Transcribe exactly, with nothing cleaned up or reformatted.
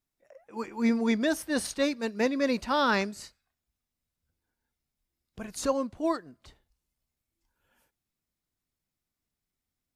We, we, we miss this statement many, many times, but it's so important.